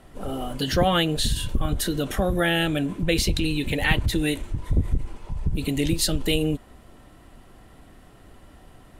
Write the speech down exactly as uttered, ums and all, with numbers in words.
uh, the drawings onto the program, and basically you can add to it, you can delete something.